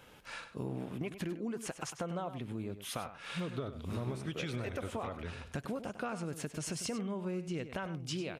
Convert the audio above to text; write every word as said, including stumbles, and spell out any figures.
некоторые улицы останавливаются. Ну да, москвичи знают эту проблему. Так вот, оказывается, это совсем новая идея. Там, где